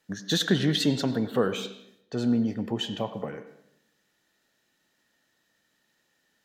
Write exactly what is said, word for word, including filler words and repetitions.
Just because you've seen something first doesn't mean you can post and talk about it.